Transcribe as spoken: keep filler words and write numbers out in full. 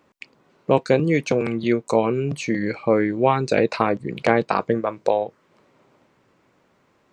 落緊雨仲要趕住去灣仔太源街打乒乓波